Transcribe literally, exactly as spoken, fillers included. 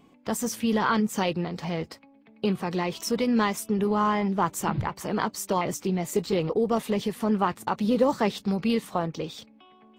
dass es viele Anzeigen enthält. Im Vergleich zu den meisten dualen WhatsApp-Apps im App Store ist die Messaging-Oberfläche von WhatsApp jedoch recht mobilfreundlich.